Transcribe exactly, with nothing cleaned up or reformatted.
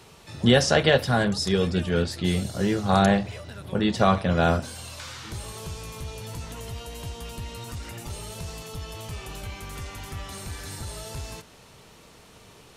Yes, I get time sealed, Dejowski. Are you high? What are you talking about?